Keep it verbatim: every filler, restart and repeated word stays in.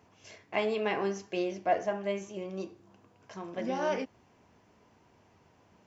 I need my own space but sometimes you need company